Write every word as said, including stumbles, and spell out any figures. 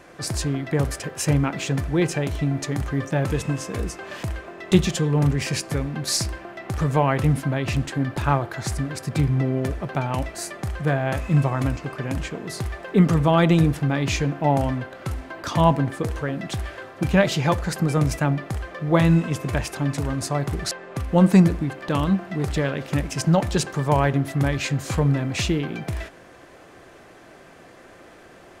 to be able to take the same action that we're taking to improve their businesses. Digital laundry systems provide information to empower customers to do more about their environmental credentials. In providing information on carbon footprint, we can actually help customers understand when is the best time to run cycles. One thing that we've done with J L A Connect is not just provide information from their machine,